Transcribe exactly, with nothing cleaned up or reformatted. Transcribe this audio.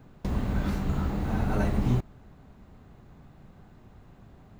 อะไรนะพี่